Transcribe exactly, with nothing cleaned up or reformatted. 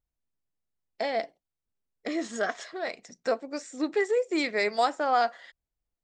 É, exatamente, tópico super sensível e mostra lá